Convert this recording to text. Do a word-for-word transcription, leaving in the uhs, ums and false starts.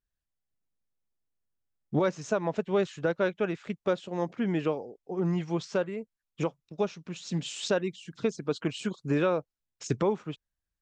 Ouais, c'est ça, mais en fait, ouais, je suis d'accord avec toi, les frites pas sûres non plus, mais genre au niveau salé, genre pourquoi je suis plus team salé que sucré, c'est parce que le sucre, déjà, c'est pas ouf le